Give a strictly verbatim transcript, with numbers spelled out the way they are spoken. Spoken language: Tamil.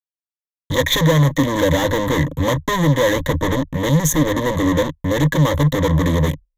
யக்ஷகானத்தில் உள்ள ராகங்கள் மட்டு என்று அழைக்கப்படும் மெல்லிசை வடிவங்களுடன் நெருக்கமாக தொடர்புடையவை.